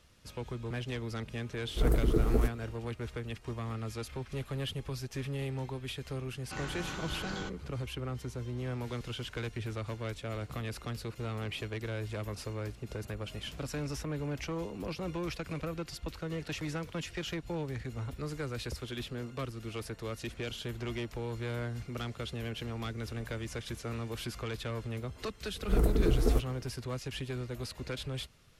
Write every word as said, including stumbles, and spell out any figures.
Spokój był mężnie był zamknięty jeszcze, każda moja nerwowość by pewnie wpływała na zespół. Niekoniecznie pozytywnie i mogłoby się to różnie skończyć. Owszem, trochę przy bramce zawiniłem, mogłem troszeczkę lepiej się zachować, ale koniec końców udało nam się wygrać, awansować i to jest najważniejsze. Wracając do samego meczu, można było już tak naprawdę to spotkanie jak to się zamknąć w pierwszej połowie chyba. No zgadza się, stworzyliśmy bardzo dużo sytuacji w pierwszej, w drugiej połowie. Bramkarz nie wiem, czy miał magnes w rękawicach, czy co, no bo wszystko leciało w niego. To też trochę buduje, że stwarzamy te sytuacje, przyjdzie do tego skuteczność.